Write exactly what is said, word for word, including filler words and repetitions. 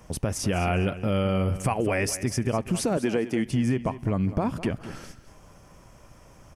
spatial, euh, Far West, et cetera. Tout ça a déjà été utilisé par plein de parcs.